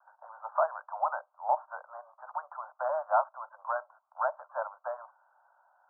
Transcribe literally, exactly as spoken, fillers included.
he was the favourite to win it, lost it, and then just went to his bag afterwards and grabbed rackets out of his bag.